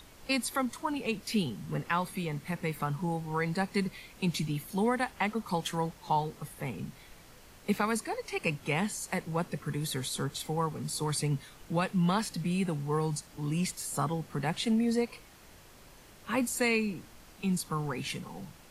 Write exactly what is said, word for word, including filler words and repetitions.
It's from twenty eighteen, when Alfie and Pepe Fanjul were inducted into the Florida Agricultural Hall of Fame. If I was going to take a guess at what the producer searched for when sourcing what must be the world's least subtle production music, I'd say inspirational.